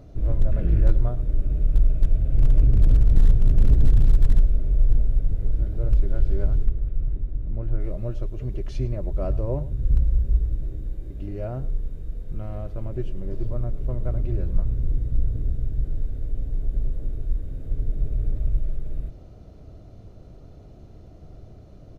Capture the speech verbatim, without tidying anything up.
Βάμε κανένα κυλιάσμα. Τώρα σιγά σιγά. Μόλις, μόλις ακούσουμε και ξύνη από κάτω την κοιλιά, να σταματήσουμε γιατί μπορεί να φάμε κανένα κυλιάσμα.